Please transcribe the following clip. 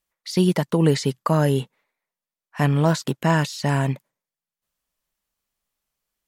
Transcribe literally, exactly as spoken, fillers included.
Siitä tulisi kai, hän laski päässään,